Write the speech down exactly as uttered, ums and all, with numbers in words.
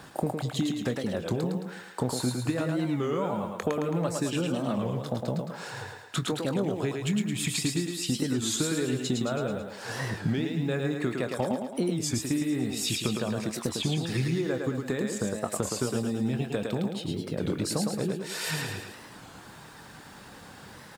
compliqué d'Akhenaton. Quand ce dernier meurt, probablement assez jeune, hein, à moins de trente ans, Toutankhamon aurait dû lui succéder puisqu'il était le seul héritier mâle, mais il n'avait que quatre ans et il s'était, si je peux me permettre l'expression, grillé la politesse par sa sœur aînée Méritaton, qui était adolescente, elle.